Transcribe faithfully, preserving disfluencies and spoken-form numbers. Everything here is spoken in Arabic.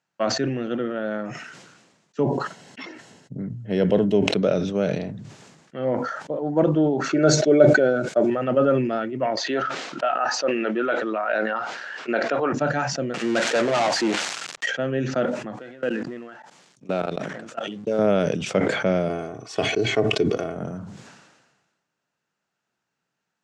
عصير من غير آه، سكر. هي برضه بتبقى أذواق يعني. اه وبرضو في ناس تقول لك آه، طب ما انا بدل ما اجيب عصير، لا احسن بيقول لك الع- يعني أح- انك تاكل الفاكهه احسن من انك تعملها عصير. مش فاهم ايه الفرق، ما كده كده الاتنين واحد. لا لا، يعني انت كفايدة الفاكهة صحيحة بتبقى